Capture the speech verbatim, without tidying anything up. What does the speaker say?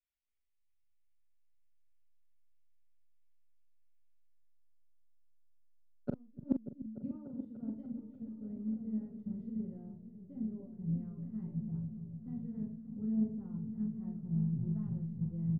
因为我是个建筑师，所以那些城市里的建筑我肯定要看一下。但是我也想安排可能一半的时间